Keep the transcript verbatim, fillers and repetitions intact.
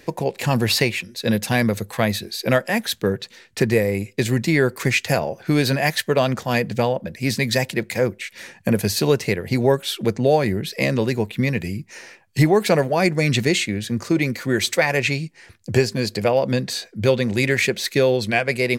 difficult conversations in a time of a crisis. And our expert today is Rudhir Krishtel, who is an expert on client development. He's an executive coach and a facilitator. He works with lawyers and the legal community. He works on a wide range of issues, including career strategy, business development, building leadership skills, navigating